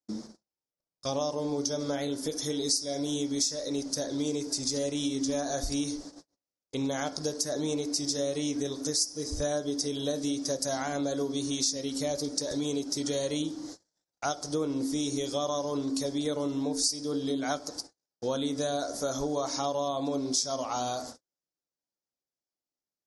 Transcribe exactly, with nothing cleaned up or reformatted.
قرار مجمع الفقه الإسلامي بشأن التأمين التجاري جاء فيه: إن عقد التأمين التجاري ذي القسط الثابت الذي تتعامل به شركات التأمين التجاري عقد فيه غرر كبير مفسد للعقد، ولذا فهو حرام شرعا.